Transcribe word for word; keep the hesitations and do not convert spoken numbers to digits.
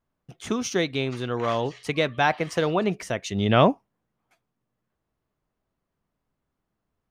two straight games in a row to get back into the winning section, you know?